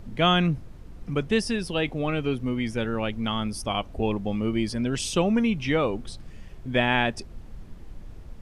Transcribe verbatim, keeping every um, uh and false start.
gun. But this is like one of those movies that are like non-stop quotable movies, and there's so many jokes that